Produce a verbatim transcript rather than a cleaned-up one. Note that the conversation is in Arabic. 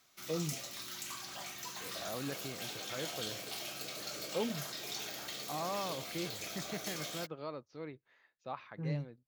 قوم. اقول لك ايه، انت بتعرف ولا ايه؟ قوم. اه اوكي. انا سمعت غلط، سوري. صح، مم. جامد.